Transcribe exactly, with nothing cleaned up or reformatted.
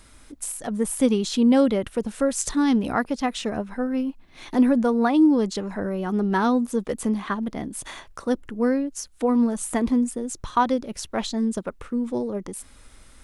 of the city, she noted for the first time the architecture of Hurry and heard the language of Hurry on the mouths of its inhabitants, clipped words, formless sentences, potted expressions of approval or dis-